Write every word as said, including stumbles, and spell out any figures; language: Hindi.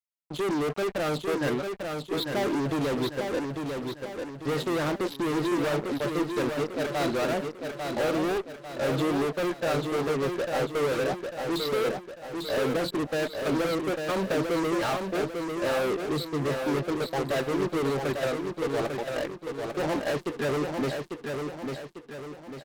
जो लोकल ट्रांसपोर्ट है उसका यूटिलाइज करते हैं। जैसे यहाँ पे सीएनजी बसेज चलते सरकार द्वारा, और वो जो लोकल ट्रांसपोर्ट है जैसे ऑटो वगैरह, उससे दस रुपए पंद्रह रुपए कम पैसे में आपको इस डेस्टिनेशन में पहुँचा देंगे जो लोकल ट्रांसपोर्ट द्वारा पहुँचाएंगे। तो हम ऐसे ट्रेवल